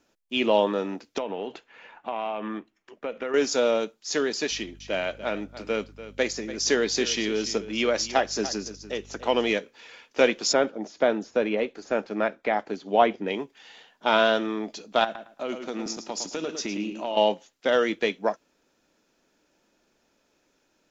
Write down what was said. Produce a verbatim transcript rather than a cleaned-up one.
Elon and Donald. Um, but there is a serious issue there, and the, basically the serious issue is that the U S taxes its, its economy at thirty percent and spends thirty-eight percent, and that gap is widening, and that opens the possibility of very big